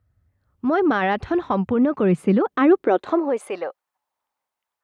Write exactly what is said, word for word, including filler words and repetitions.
মই মাৰাথন সম্পূৰ্ণ কৰিছিলোঁ আৰু প্ৰথম হৈছিলোঁ।